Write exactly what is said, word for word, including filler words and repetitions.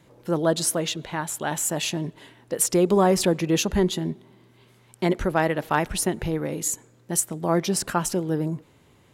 for the legislation passed last session that stabilized our judicial pension, and it provided a five percent pay raise. That's the largest cost of living